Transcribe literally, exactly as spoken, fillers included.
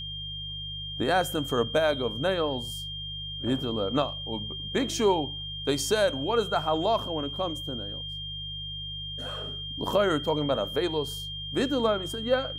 They asked him for a bag of nails. No, Bikshu, they said, what is the halacha when it comes to nails? L'chayr, we're talking about Avelos. He said, yeah,